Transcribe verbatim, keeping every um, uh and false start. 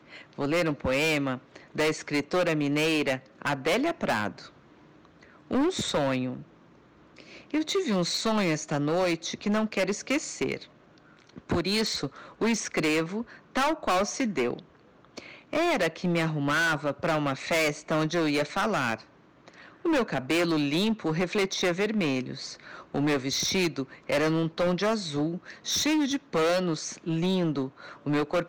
Vou ler um poema da escritora mineira Adélia Prado. Um sonho. Eu tive um sonho esta noite que não quero esquecer. Por isso o escrevo tal qual se deu. Era que me arrumava para uma festa onde eu ia falar. O meu cabelo limpo refletia vermelhos. O meu vestido era num tom de azul, cheio de panos, lindo. O meu corpo